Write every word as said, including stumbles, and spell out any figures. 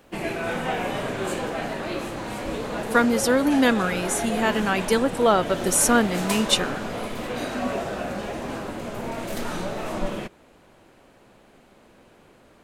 From his early memories, he had an idyllic love of the sun and nature.